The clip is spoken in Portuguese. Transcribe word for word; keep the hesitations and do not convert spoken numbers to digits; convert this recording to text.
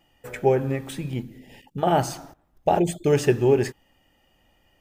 futebol ele não ia conseguir. Mas, para os torcedores